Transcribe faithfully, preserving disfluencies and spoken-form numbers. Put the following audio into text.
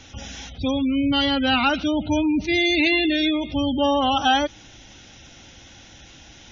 ثم يبعثكم فيه ليقضى